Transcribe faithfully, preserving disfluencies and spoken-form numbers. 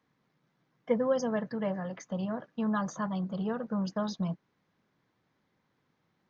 Té dues obertures a l'exterior i una alçada interior d'uns dos metres.